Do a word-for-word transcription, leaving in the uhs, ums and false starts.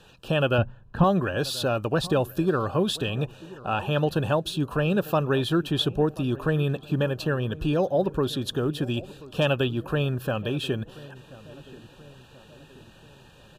Canada Congress. Uh, the Westdale Theatre hosting. Uh, Hamilton Helps Ukraine, a fundraiser to support the Ukrainian humanitarian appeal. All the proceeds go to the Canada Ukraine Foundation.